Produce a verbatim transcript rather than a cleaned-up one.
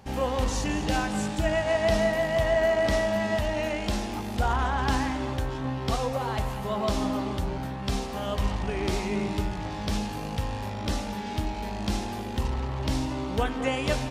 Or should I stay? I fly a rifle of play. One day